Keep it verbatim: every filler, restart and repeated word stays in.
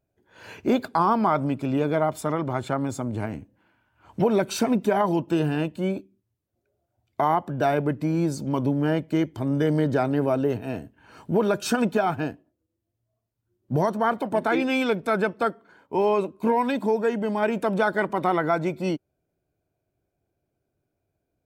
ایک عام آدمی کے لیے اگر آپ سرل بھاشا میں سمجھائیں وہ لکشن کیا ہوتے ہیں کہ آپ ڈائبٹیز مدھومیہ کے پھندے میں جانے والے ہیں، وہ لکشن کیا ہیں؟ بہت بار تو پتہ ہی نہیں لگتا، جب تک کرونک ہو گئی بیماری تب جا کر پتہ لگا جی کہ